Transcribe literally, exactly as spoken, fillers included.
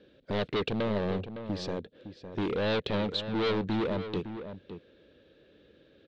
After tomorrow, he said, the air tanks will be empty.